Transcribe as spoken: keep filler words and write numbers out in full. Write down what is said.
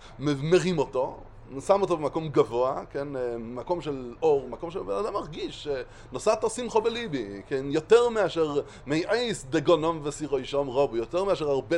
מרים אותו, שם אותו במקום גבוה, כן, מקום של אור, מקום של... אדם מרגיש שנוסעת שמחו בליבי, כן, יותר מאשר מייעס דגונום וסירוי שום רבו, יותר מאשר הרבה